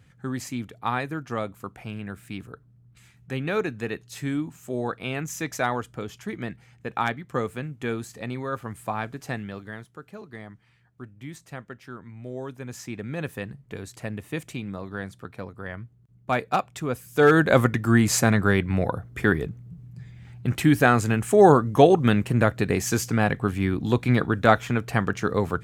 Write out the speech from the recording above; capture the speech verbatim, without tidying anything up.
who received either drug for pain or fever. They noted that at two, four, and six hours post-treatment, that ibuprofen, dosed anywhere from five to ten milligrams per kilogram, reduced temperature more than acetaminophen, dosed ten to fifteen milligrams per kilogram, by up to a third of a degree centigrade more, period. In two thousand four, Goldman conducted a systematic review looking at reduction of temperature over